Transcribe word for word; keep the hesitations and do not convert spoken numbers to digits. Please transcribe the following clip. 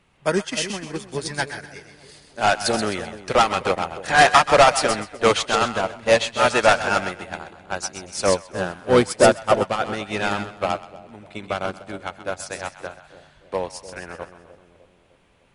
برای چی شما امروز بازی نکردید؟ زنویا دراما دارم خیلی اپراسیون داشتم در پیش مزه وقت هم میدهد از این سو اویستاد حبوبات میگیرم و ممکن برای دو هفته سه هفته باز ترین رو